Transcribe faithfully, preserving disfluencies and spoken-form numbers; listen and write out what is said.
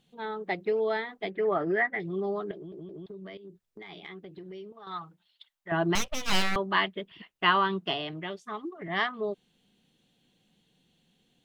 Ngon. Cà chua á, cà chua ự á, đừng mua đừng chua bi. Cái này ăn cà chua bi cũng ngon. Rồi mấy cái rau ba rau ăn kèm, rau sống rồi đó mua